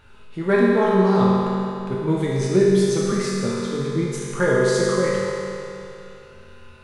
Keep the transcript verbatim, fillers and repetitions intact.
He read it not aloud, but moving his lips as a priest does when he reads the prayer Secretum.